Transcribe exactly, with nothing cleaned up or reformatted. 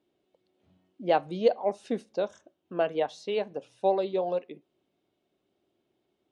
Hja wie al fyftich, mar hja seach der folle jonger út.